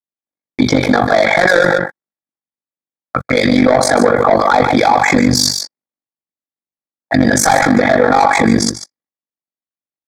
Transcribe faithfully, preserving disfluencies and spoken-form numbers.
be taken up by a header. Okay, and you also have what are called I P options. And then aside from the header and options,